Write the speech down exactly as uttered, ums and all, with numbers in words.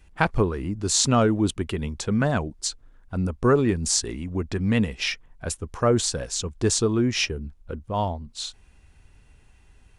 Happily, the snow was beginning to melt, and the brilliancy would diminish as the process of dissolution advanced.